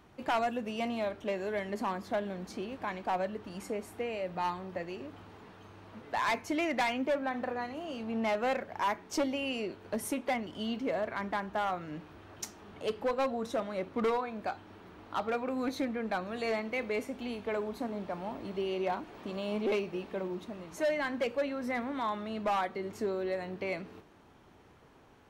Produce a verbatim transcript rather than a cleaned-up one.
కవర్లు తీయనివ్వట్లేదు రెండు సంవత్సరాల నుంచి, కానీ కవర్లు తీసేస్తే బాగుంటుంది. యాక్చువల్లీ ఇది డైనింగ్ టేబుల్ అంటారు కానీ we never actually SIT and eat here. అంటే అంత ఎక్కువగా కూర్చోము, ఎప్పుడో ఇంకా అప్పుడప్పుడు కూర్చుంటుంటాము, లేదంటే బేసిక్లీ ఇక్కడ కూర్చొని తింటాము. ఇది ఏరియా, తినే ఏరియా ఇది, ఇక్కడ కూర్చొని. సో ఇది అంత ఎక్కువ యూజ్ చేయము. మా మమ్మీ బాటిల్స్ లేదంటే